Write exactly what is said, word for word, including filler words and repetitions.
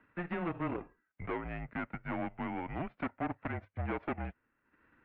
Это дело было. Давненько это дело было. Ну, с тех пор, в принципе, не особо не...